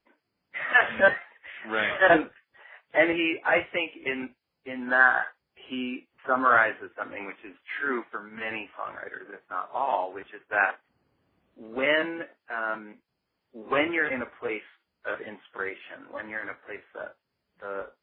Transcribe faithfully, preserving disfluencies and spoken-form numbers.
Right. And, and he, I think in in that, he summarizes something which is true for many songwriters, if not all, which is that when um, when you're in a place of inspiration, when you're in a place that the